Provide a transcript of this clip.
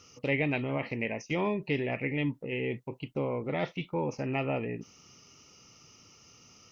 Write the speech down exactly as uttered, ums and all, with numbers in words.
traigan a nueva generación, que le arreglen eh, poquito gráfico, o sea, nada de